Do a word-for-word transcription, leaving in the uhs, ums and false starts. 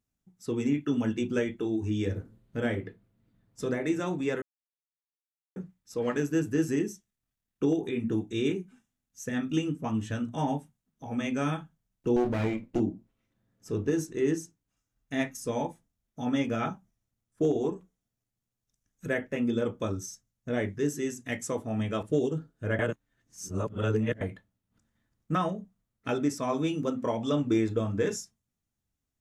So we need to multiply two here, right? So that is how we are. So what is this? This is two into a sampling function of omega two by two. So this is x of omega four rectangular pulse, right? This is x of omega four, right? Now I'll be solving one problem based on this.